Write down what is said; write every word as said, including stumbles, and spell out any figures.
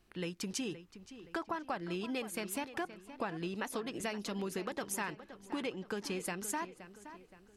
lấy chứng chỉ. Cơ quan quản lý nên xem xét cấp, quản lý mã số định danh cho môi giới bất động sản, quy định cơ chế giám sát.